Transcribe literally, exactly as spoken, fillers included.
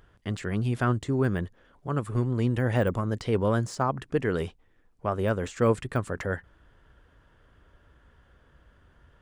Entering, he found two women, one of whom leaned her head upon the table and sobbed bitterly, while the other strove to comfort her.